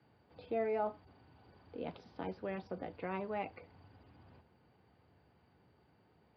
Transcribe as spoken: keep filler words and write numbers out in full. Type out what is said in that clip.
material, the exercise wear, so the dry wick.